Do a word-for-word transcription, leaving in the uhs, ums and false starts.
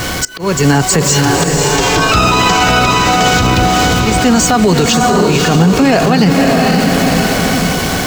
сто одинадцять. Істина свободу читає і коментує Оля.